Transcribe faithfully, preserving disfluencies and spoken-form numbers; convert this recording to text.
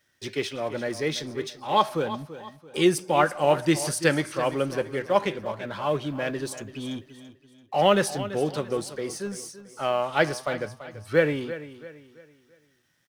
educational organization, which often is part of the systemic problems that we're talking about, and how he manages to be honest in both of those spaces. Uh, I just find that very